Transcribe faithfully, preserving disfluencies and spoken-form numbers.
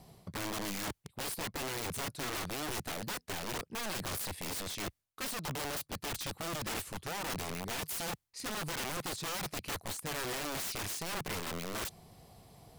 pandemia. E questo ha penalizzato la vendita al dettaglio nei negozi fisici. Cosa dobbiamo aspettarci quindi dal futuro dei negozi? Siamo veramente certi che acquistare online sia sempre la migliore